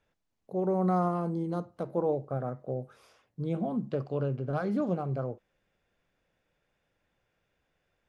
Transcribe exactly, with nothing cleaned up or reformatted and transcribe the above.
コロナになった頃からこう日本ってこれで大丈夫なんだろ